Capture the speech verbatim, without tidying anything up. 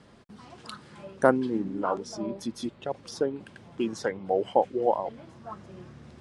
近年樓市節節急升，變成無殼蝸牛